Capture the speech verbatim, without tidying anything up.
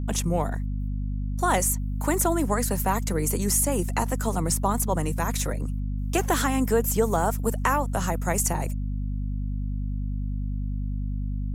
much more. Plus, Quince only works with factories that use safe, ethical, and responsible manufacturing. Get the high-end goods you'll love without the high price tag.